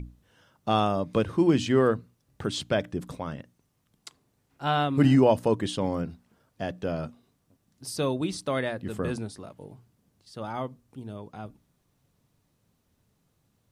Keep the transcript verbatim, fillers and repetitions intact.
Uh, but who is your prospective client? Um, who do you all focus on at? Uh, so we start at the firm. business level. So our, you know, our,